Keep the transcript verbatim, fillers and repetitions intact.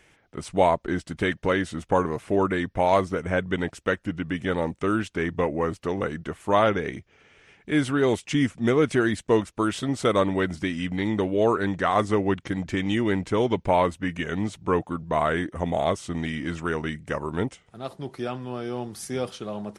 The swap is to take place as part of a four-day pause that had been expected to begin on Thursday but was delayed to Friday. Israel's chief military spokesperson said on Wednesday evening the war in Gaza would continue until the pause begins, brokered by Hamas and the Israeli government.